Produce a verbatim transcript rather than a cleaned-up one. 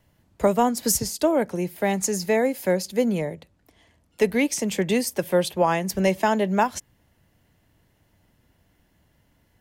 Provence was historically France's very first vineyard. The Greeks introduced the first wines when they founded Marseille.